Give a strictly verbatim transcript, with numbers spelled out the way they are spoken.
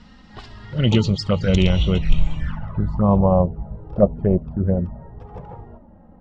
I'm gonna give some stuff to Eddie, actually. Do some uh, duct tape to him.